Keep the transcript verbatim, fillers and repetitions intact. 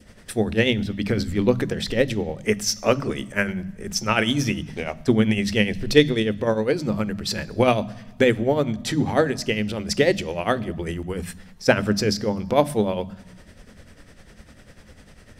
four games, but because if you look at their schedule, it's ugly and it's not easy yeah. to win these games, particularly if Burrow isn't one hundred percent. Well, they've won the two hardest games on the schedule, arguably, with San Francisco and Buffalo.